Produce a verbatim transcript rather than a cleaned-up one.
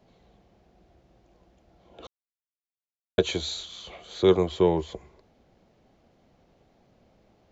с сырным соусом.